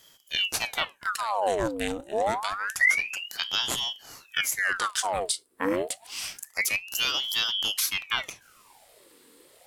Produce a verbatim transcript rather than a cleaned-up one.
Remember to click the below if you're a document, and that's a very, very big feedback.